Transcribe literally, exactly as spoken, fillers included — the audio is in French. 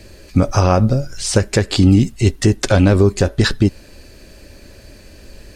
Comme arabe, Sakakini était un avocat perpétuel.